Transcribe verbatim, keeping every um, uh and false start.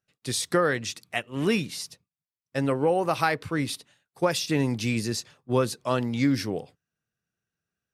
discouraged, at least. And the role of the high priest questioning Jesus was unusual.